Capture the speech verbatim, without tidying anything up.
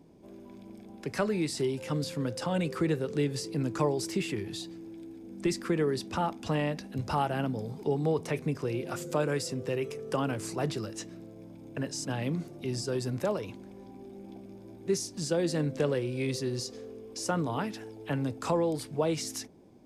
The colour you see comes from a tiny critter that lives in the coral's tissues. This critter is part plant and part animal, or more technically, a photosynthetic dinoflagellate, and its name is zooxanthellae. This zooxanthellae uses sunlight and the coral's waste